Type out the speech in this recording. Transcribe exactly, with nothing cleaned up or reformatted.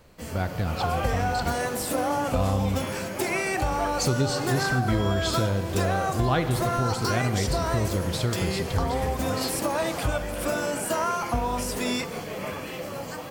back down several times. Um, so this this reviewer said, uh, light is the force that animates and fills every surface, and Terry's